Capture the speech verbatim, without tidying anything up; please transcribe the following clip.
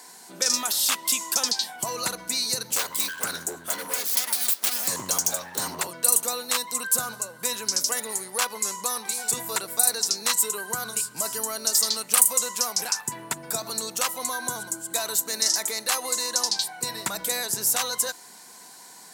Bet my shit keep coming. Whole lot of P, yeah, the trap keep running. Hundred round shit, head Dumbo. Those crawling in through the tunnel. Benjamin Franklin, we rap them in bundles. Two for the fighters, some nits to the runners. Mucking run us on the drum for the drummer. Cop a new drop for my mama. Gotta spin it, I can't die with it on me. My carrots is solitaire.